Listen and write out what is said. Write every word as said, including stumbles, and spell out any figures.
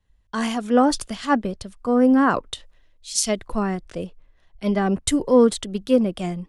"I have lost the habit of going out," she said quietly, "and I'm too old to begin again.